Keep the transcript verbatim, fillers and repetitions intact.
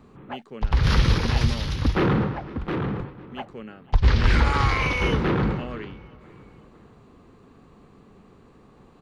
میکنم میکنم آری